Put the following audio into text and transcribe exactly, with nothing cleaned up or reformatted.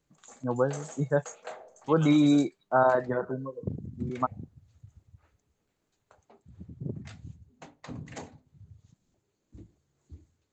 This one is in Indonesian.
Nyobain, iya. Gue di uh, Jawa Timur di